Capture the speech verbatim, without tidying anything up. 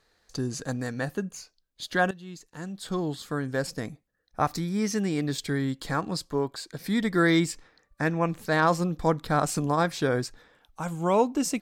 and their methods, strategies, and tools for investing. After years in the industry, countless books, a few degrees, and one thousand podcasts and live shows, I've rolled this